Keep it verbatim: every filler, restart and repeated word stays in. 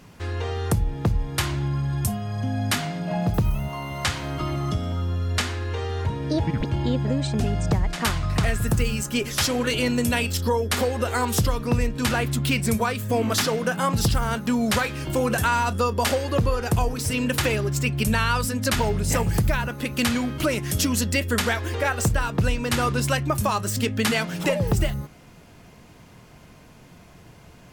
evolution dates dot com. As the days get shorter and the nights grow colder, I'm struggling through life, two kids and wife on my shoulder. I'm just trying to do right for the eye of the beholder, but I always seem to fail at sticking knives into boulders. So gotta pick a new plan, choose a different route. Gotta stop blaming others like my father skipping out. Then step